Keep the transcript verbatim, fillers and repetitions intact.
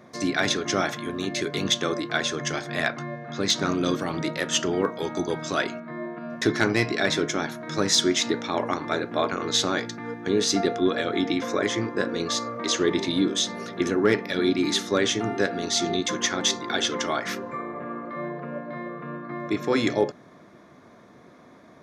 The iShowDrive, you need to install the iShowDrive app. Please download from the App Store or Google Play. To connect the iShowDrive, please switch the power on by the button on the side. When you see the blue L E D flashing, that means it's ready to use. If the red L E D is flashing, that means you need to charge the iShowDrive. Before you open